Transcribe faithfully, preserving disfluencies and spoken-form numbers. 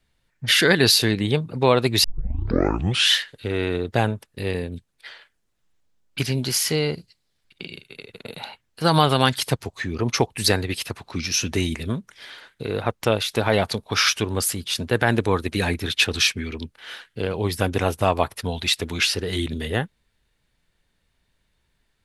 Şöyle söyleyeyim. Bu arada güzel varmış. Ee, ben e, birincisi e, zaman zaman kitap okuyorum. Çok düzenli bir kitap okuyucusu değilim. E, hatta işte hayatın koşuşturması içinde. Ben de bu arada bir aydır çalışmıyorum. E, o yüzden biraz daha vaktim oldu işte bu işlere eğilmeye.